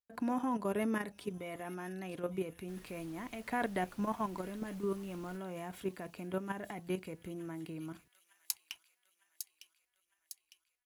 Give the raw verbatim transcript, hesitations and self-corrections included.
Dak mohongore mar Kibera man Nairobi e piny Kenya e kar dak mohongore maduong'ie moloyo e Afrika kendo mar adek e piny mangima.